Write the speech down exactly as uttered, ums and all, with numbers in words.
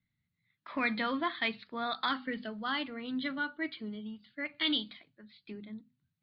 Cordova High School offers a wide range of opportunities for any type of student.